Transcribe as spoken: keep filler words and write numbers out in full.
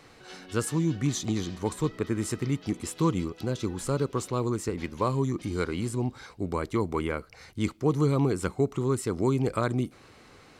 За свою більш ніж двохсотп'ятдесятилітню історію наші гусари прославилися відвагою і героїзмом у багатьох боях. Їх подвигами захоплювалися воїни армій